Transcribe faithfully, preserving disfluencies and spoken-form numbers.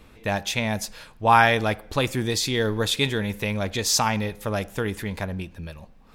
that chance, why like play through this year, risk injury or anything, like just sign it for like thirty-three and kind of meet in the middle.